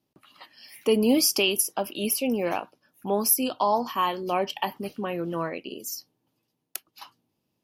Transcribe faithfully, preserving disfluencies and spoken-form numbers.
The new states of Eastern Europe mostly all had large ethnic minorities.